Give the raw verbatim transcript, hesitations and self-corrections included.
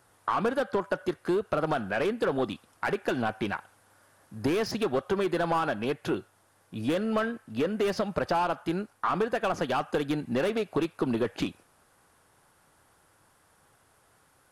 அமிர்த தோட்டத்திற்கு பிரதமர் நரேந்திர மோடி அடிக்கல் நாட்டினார். தேசிய ஒற்றுமை தினமான நேற்று என் மண் என் தேசம் பிரச்சாரத்தின் அமிர்த கலச யாத்திரையின் நிறைவை குறிக்கும் நிகழ்ச்சி